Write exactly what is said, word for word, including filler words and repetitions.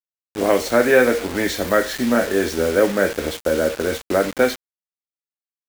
L'alçària de cornisa màxima és de deu metres per a tres plantes